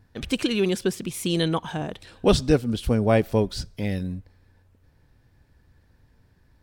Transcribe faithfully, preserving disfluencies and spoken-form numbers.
And particularly when you're supposed to be seen and not heard. What's the difference between white folks and